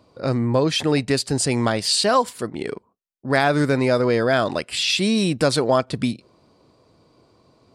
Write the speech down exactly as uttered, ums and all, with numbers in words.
emotionally distancing myself from you rather than the other way around. Like, she doesn't want to be